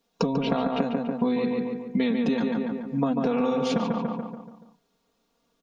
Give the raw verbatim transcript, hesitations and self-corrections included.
兜沙镇为缅甸曼德勒省